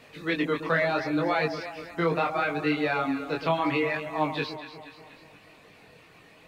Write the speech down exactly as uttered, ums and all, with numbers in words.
Really good crowds, and the way it's built up over the um, the time here, I'm just